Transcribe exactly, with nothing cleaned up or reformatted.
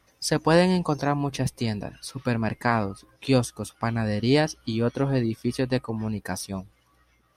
Se pueden encontrar muchas tiendas, supermercados, quioscos, panaderías y otros edificios de comunicación.